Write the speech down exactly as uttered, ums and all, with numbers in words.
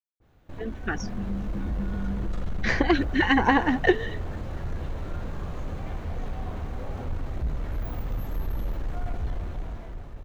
Tanto faz.